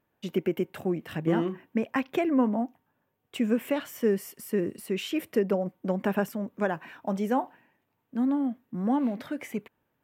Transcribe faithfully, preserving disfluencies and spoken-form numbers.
j'étais pétée de trouille, très bien. Mmh. Mais à quel moment tu veux faire ce, ce, ce shift dans, dans ta façon, voilà, en disant, non, non, moi, mon truc, c'est